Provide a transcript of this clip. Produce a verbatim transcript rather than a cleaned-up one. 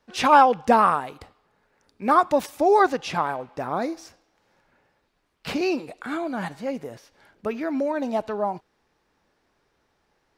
The child died. Not before the child dies. King, I don't know how to tell you this, but you're mourning at the wrong